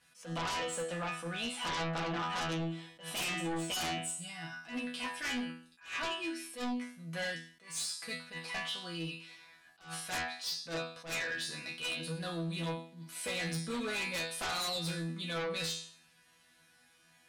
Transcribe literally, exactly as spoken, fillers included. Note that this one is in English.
some bias that the referees had by not having the fans in the stands. Yeah, I mean, Catherine, how do you think that this could potentially affect the players in the games with no, you know, fans booing at fouls or, you know, missed